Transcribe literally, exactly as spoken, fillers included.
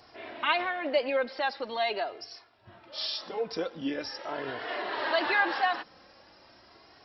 I heard that you're obsessed with Legos. Shh, don't tell. Yes, I am. Like you're obsessed.